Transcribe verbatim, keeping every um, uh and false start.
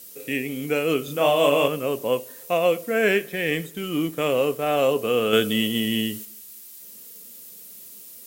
King, there's none above our great James, Duke of Albany.